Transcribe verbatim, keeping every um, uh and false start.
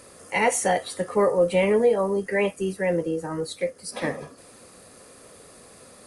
As such, the court will generally only grant these remedies on the strictest terms.